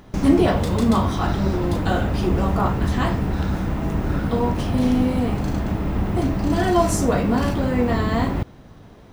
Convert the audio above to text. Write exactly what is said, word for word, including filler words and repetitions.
งั้นเดี๋ยวหมอขอดูเอ่อผิวเราก่อนนะคะโอเคหน้าเราสวยมากเลยนะ